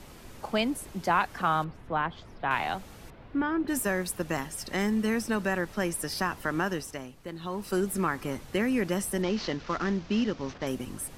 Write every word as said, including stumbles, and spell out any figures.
Quince.com slash style. Mom deserves the best, and there's no better place to shop for Mother's Day than Whole Foods Market. They're your destination for unbeatable savings.